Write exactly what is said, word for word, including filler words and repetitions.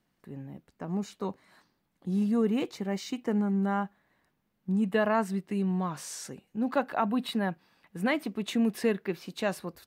потому что ее речь рассчитана на недоразвитые массы. Ну, как обычно, знаете, почему церковь сейчас вот